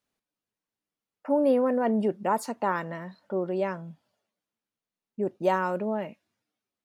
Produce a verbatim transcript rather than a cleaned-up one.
พรุ่งนี้วันวันหยุดราชการนะ รู้หรือยัง หยุดยาวด้วย